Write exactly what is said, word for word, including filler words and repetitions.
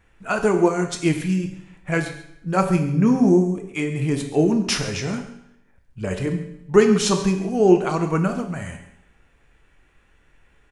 In other words, if he has nothing new in his own treasure, let him bring something old out of another man.